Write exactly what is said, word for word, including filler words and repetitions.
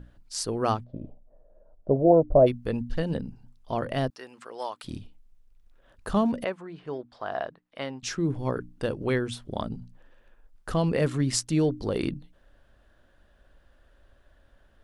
Soraki. The warpipe and pennon are at Inverlochie. Come every hill-plaid and true heart that wears one. Come every steel blade